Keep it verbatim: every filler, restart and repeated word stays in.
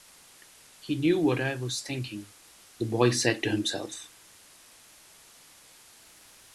"He knew what I was thinking," the boy said to himself.